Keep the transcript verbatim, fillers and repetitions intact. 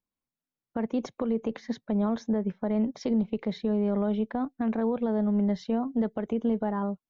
Partits polítics espanyols de diferent significació ideològica han rebut la denominació de Partit Liberal.